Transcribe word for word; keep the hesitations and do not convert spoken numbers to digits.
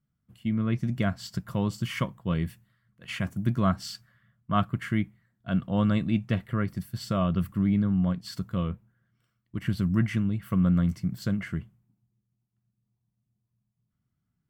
accumulated gas to cause the shockwave that shattered the glass, marquetry, and ornately decorated facade of green and white stucco, which was originally from the nineteenth century.